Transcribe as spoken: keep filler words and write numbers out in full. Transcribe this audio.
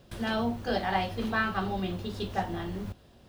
แล้วเกิดอะไรขึ้นบ้างคะโมเมนต์ที่คิดแบบนั้น